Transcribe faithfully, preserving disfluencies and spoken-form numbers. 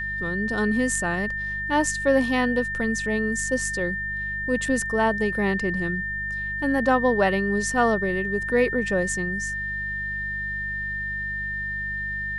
Sigismund, on his side, asked for the hand of Prince Ring's sister, which was gladly granted him, and the double wedding was celebrated with great rejoicings.